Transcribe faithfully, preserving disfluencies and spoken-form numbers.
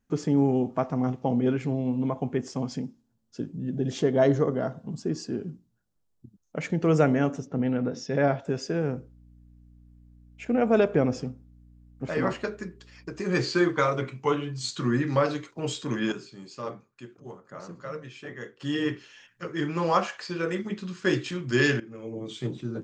assim, o patamar do Palmeiras num, numa competição assim, dele chegar e jogar. Não sei se... Acho que o entrosamento também não ia dar certo, ia ser... Acho que não ia valer a pena, assim. É, eu acho que eu tenho, eu tenho receio, cara, do que pode destruir mais do que construir, assim, sabe? Porque, porra, cara, Sim. o cara me chega aqui... Eu, eu não acho que seja nem muito do feitio dele, no, no sentido...